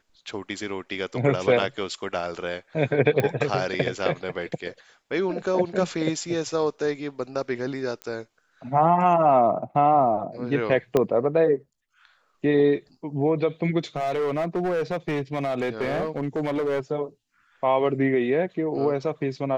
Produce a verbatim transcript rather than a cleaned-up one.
छोटी सी रोटी का टुकड़ा अच्छा। बना के उसको डाल रहा है, वो खा रही है सामने बैठ के। भाई उनका उनका फेस ही ऐसा होता है कि बंदा पिघल ही जाता है। हाँ हाँ, समझ ये रहे हो? फैक्ट होता है, पता है कि वो जब तुम कुछ खा रहे हो ना तो वो ऐसा फेस बना लेते हैं, हाँ, उनको मतलब ऐसा पावर दी गई है कि वो हाँ, ऐसा फेस बना